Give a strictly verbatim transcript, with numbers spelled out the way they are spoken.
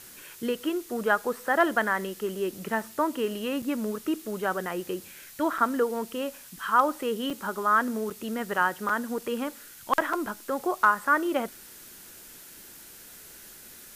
लेकिन पूजा को सरल बनाने के लिए गृहस्थों के लिए ये मूर्ति पूजा बनाई गई। तो हम लोगों के भाव से ही भगवान मूर्ति में विराजमान होते हैं और हम भक्तों को आसानी रहती